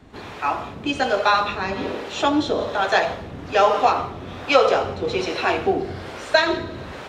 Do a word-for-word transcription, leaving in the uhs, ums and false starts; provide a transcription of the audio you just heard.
好，第三个八拍，双手搭在腰胯，右脚左斜斜踏一步，三